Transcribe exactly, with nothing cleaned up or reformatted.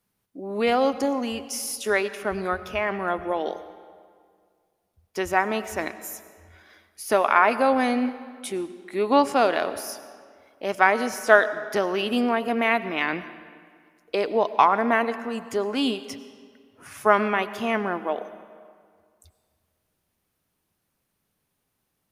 will delete straight from your camera roll. Does that make sense? So I go in to Google Photos. If I just start deleting like a madman, it will automatically delete from my camera roll.